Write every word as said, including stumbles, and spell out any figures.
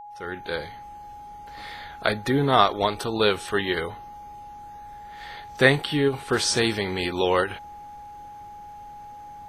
Third day. I do not want to live for you. Thank you for saving me, Lord.